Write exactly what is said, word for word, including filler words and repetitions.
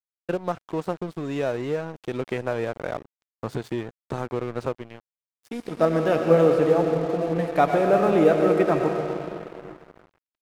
hacer más cosas con su día a día que lo que es la vida real. No sé si estás de acuerdo con esa opinión. Sí, totalmente de acuerdo. Sería un, como un escape de la realidad, pero que tampoco